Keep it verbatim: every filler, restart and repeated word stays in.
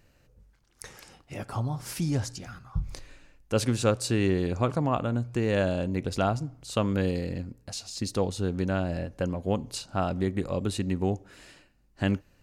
Her kommer fire stjerner. Der skal vi så til holdkammeraterne. Det er Niklas Larsen, som øh, altså sidste års vinder af Danmark Rundt har virkelig oppet sit niveau. Han